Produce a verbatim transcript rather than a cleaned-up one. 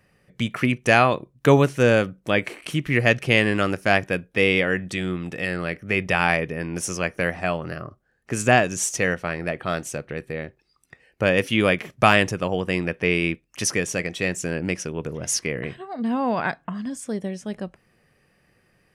be creeped out, go with the, like, keep your headcanon on the fact that they are doomed and, like, they died and this is, like, their hell now. Because that is terrifying, that concept right there. But if you, like, buy into the whole thing that they just get a second chance, then it makes it a little bit less scary. I don't know. I, honestly, there's, like, a...